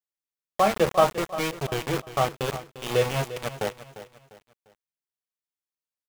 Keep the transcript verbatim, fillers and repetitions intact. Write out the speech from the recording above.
Find the fastest way to the Youth Council Millennial Singapore.